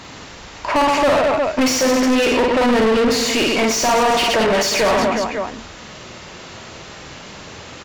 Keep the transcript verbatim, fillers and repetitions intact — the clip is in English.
Crawford recently opened a new sweet and sour chicken restaurant.